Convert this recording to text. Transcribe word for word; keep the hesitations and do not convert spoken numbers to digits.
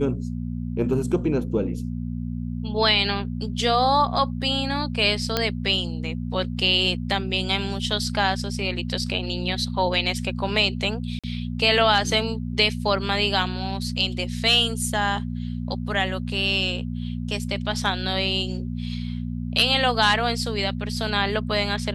Entonces, ¿qué opinas tú, Alice? Bueno, yo opino que eso depende, porque también hay muchos casos y delitos que hay niños jóvenes que cometen, que lo hacen de forma, digamos, en defensa o por algo que, que esté pasando en, en el hogar o en su vida personal, lo pueden hacer